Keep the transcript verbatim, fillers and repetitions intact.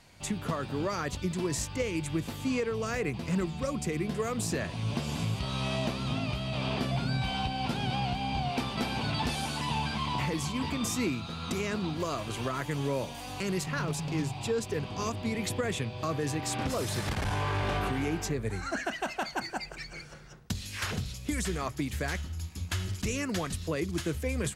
two-car garage into a stage with theater lighting and a rotating drum set. As you can see, Dan loves rock and roll, and his house is just an offbeat expression of his explosive creativity. Here's an offbeat fact. Dan once played with the famous